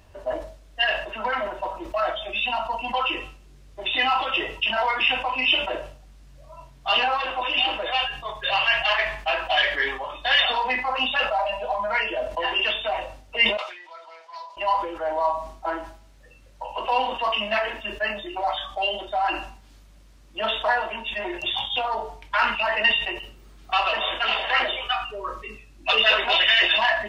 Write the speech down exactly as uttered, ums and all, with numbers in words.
If you're wearing the fucking fire, so you've seen our fucking budget. Have you seen our budget? Do you know where we should fucking should be? I know where the fucking should be. I, I, I, I agree with what you're saying. So we fucking said that on the radio. Or we just said, you're not doing very well. And all the fucking negative things that you ask all the time. Your style of interview is so antagonistic. I've never seen that before. It's my opinion.